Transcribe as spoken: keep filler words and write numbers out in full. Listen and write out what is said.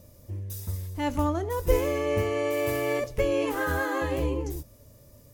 have fallen a bit behind.